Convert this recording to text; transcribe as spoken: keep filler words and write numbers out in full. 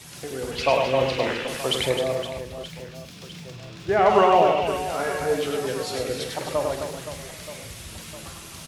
I think we ever saw it once when it first came out. Yeah, overall, I, I enjoyed the episode. It's kind of like